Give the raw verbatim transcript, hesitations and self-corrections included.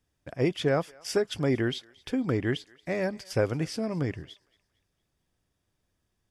H F six meters, two meters, and seventy centimeters.